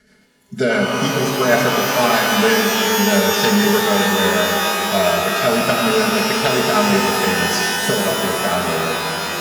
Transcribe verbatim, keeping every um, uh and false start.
the people who at the time lived in the same neighborhood where uh, the Kelly family lived. Like the Kelly family is the famous Philadelphia family.